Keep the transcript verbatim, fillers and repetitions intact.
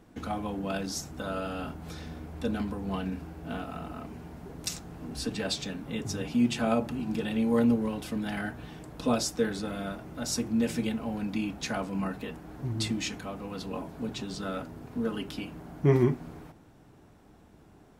Chicago was the the number one uh, suggestion. It's a huge hub. You can get anywhere in the world from there. Plus, there's a, a significant O and D travel market mm-hmm. to Chicago as well, which is uh, really key. Mm-hmm.